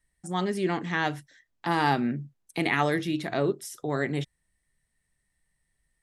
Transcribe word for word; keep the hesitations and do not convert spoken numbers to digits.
as long as you don't have um, an allergy to oats or an issue